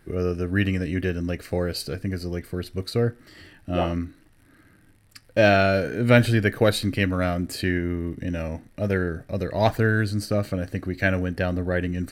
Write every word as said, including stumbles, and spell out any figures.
uh, the reading that you did in Lake Forest. I think it's a Lake Forest bookstore. Um, yeah. uh, eventually the question came around to, you know, other other authors and stuff, and I think we kind of went down the writing inf-